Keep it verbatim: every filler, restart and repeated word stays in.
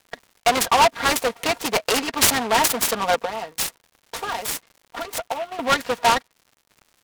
and is all priced at fifty to eighty percent less than similar brands. Plus, Quince only works with factories